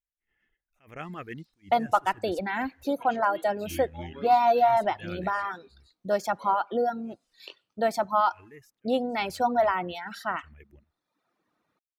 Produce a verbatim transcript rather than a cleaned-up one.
เป็นปกตินะที่คนเราจะรู้สึกแย่ๆแบบนี้บ้างโดยเฉพาะเรื่องโดยเฉพาะยิ่งในช่วงเวลานี้ค่ะ